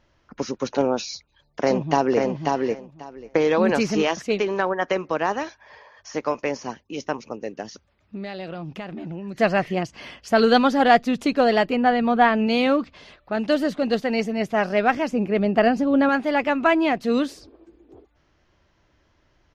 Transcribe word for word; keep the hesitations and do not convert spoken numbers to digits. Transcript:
por supuesto no es rentable, uh-huh. rentable. rentable. Pero bueno, Muchísimo, si has sí. tenido una buena temporada, se compensa y estamos contentas. Me alegro, Carmen, muchas gracias. Saludamos ahora a Chus Chico de la tienda de moda Neuk. ¿Cuántos descuentos tenéis en estas rebajas? ¿Se incrementarán según avance la campaña, Chus?